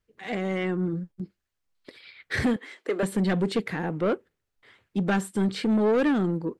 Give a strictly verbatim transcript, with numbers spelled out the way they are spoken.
É, tem bastante jabuticaba e bastante morango.